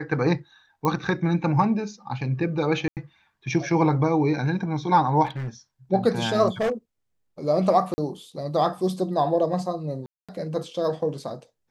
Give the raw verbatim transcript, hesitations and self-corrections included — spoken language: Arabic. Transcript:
تبقى ايه واخد ختم ان انت مهندس عشان تبدا يا باشا ايه تشوف شغلك بقى وايه لان انت مسؤول عن ارواح ناس ممكن انت يعني تشتغل حر لو انت معاك فلوس، لو انت معاك فلوس تبني عمارة مثلا، انت تشتغل حر ساعتها.